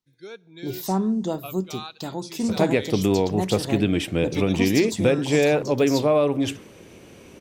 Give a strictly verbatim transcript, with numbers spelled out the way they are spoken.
Les femmes doivent voter, car aucune tak jak to było wówczas, kiedy myśmy rządzili, będzie obejmowała również